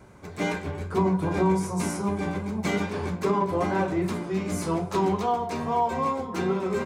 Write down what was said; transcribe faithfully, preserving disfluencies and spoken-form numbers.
Quand on danse ensemble, quand on a des frissons, qu'on en tremble,